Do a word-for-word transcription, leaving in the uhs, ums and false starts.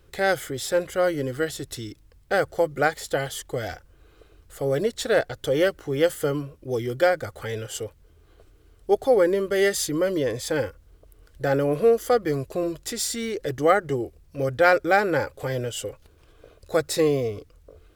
Carefree Central University ɛkɔ Black Star Square fa wani kyerɛ atɔyɛ puoyɛ fam wɔ Yogaga kwan no so. Wokɔ wani mbɛyɛ sima miɛnsa dane wo ho fa benkum tisi Eduardo Modalana kwan no so. Kɔtee